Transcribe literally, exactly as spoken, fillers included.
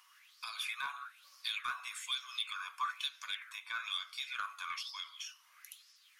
Al final, el bandy fue el único deporte practicado aquí durante los Juegos.